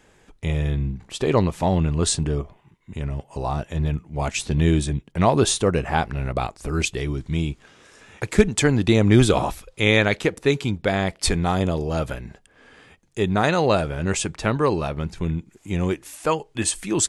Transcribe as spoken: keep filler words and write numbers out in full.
and stayed on the phone and listened to, you know, a lot, and then watched the news. And, and all this started happening about Thursday with me. I couldn't turn the damn news off, and I kept thinking back to nine eleven. At nine eleven, or September eleventh, when, you know, it felt, this feels